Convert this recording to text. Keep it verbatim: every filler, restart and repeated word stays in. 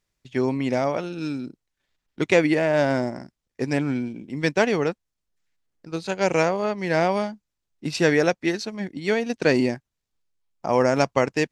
Yo miraba el- lo que había en el inventario, ¿verdad? Entonces agarraba, miraba y si había la pieza me iba y le traía. Ahora la parte